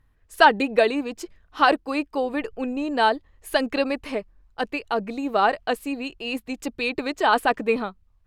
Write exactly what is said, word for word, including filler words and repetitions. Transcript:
ਸਾਡੀ ਗਲੀ ਵਿੱਚ ਹਰ ਕੋਈ ਕੋਵਿਡ ਉੱਨੀ ਨਾਲ ਸੰਕਰਮਿਤ ਹੈ ਅਤੇ ਅਗਲੀ ਵਾਰ ਅਸੀਂ ਵੀ ਇਸ ਦੀ ਚਪੇਟ ਵਿੱਚ ਆ ਸਕਦੇ ਹਾਂ।